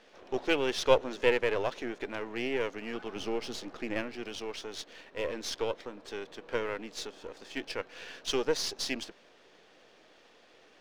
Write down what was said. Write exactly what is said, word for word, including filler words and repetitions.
Well, clearly Scotland's very, very lucky. We've got an array of renewable resources and clean energy resources uh, in Scotland to, to power our needs of, of the future. So this seems to